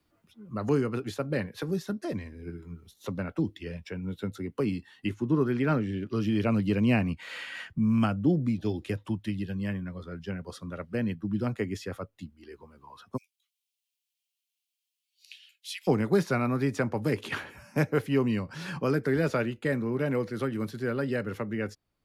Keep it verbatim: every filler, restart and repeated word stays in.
Ma voi vi sta bene? Se voi sta bene, sta bene a tutti, eh? Cioè, nel senso che poi il futuro dell'Iran lo ci diranno gli iraniani, ma dubito che a tutti gli iraniani una cosa del genere possa andare bene, e dubito anche che sia fattibile come cosa. Simone, questa è una notizia un po' vecchia, figlio mio. Ho letto che lei sta arricchendo l'uranio oltre i soldi consentiti dalla I A E per fabbricarsi